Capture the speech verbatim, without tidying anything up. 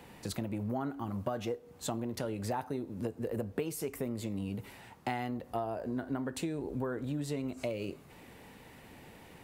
It's going to be one on a budget, so I'm going to tell you exactly the, the, the basic things you need. And uh, n number two, we're using a